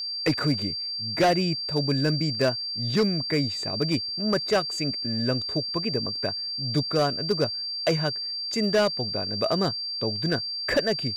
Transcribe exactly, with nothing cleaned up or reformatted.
ꯑꯩꯈꯣꯏꯒꯤ ꯒꯥꯔꯤ ꯊꯧꯕ ꯂꯝꯕꯤꯗ ꯌꯨꯝ-ꯀꯩ ꯁꯥꯕꯒꯤ ꯃꯆꯥꯛꯁꯤꯡ ꯂꯪꯊꯣꯛꯄꯒꯤꯗꯃꯛꯇ ꯗꯨꯀꯥꯟ ꯑꯗꯨꯒ ꯑꯩꯍꯥꯛ ꯆꯤꯟꯗꯥ-ꯄꯥꯎꯗꯥꯅꯕ ꯑꯃ ꯇꯧꯗꯨꯅ ꯈꯠꯅꯈꯤ ꯫